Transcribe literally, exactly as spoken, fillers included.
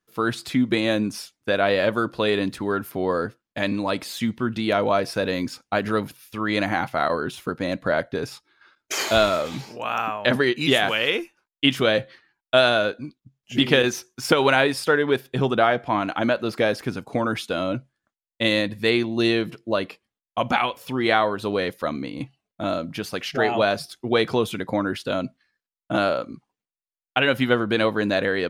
first two bands that I ever played and toured for, and like super D I Y settings, I drove three and a half hours for band practice. Um, wow. Every each yeah, way? Each way. Uh, because so when I started with Hill to Die Upon, I met those guys because of Cornerstone, and they lived like about three hours away from me. Um, just like straight wow. west, way closer to Cornerstone. Um, I don't know if you've ever been over in that area,